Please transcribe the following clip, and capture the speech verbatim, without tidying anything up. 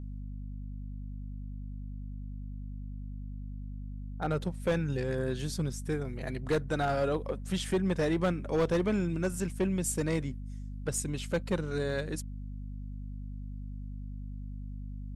انا توب فان لجيسون ستيثم، يعني بجد انا لو مفيش فيلم تقريبا، هو تقريبا منزل فيلم السنه دي بس مش فاكر آه،